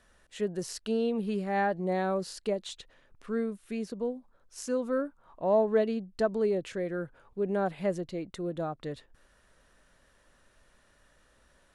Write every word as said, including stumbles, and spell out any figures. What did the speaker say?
Should the scheme he had now sketched prove feasible, Silver, already doubly a traitor, would not hesitate to adopt it.